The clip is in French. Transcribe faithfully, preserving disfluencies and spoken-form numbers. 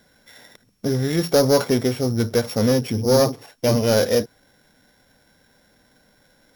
Je veux juste avoir quelque chose de personnel, tu vois. Mhm. Genre, euh, être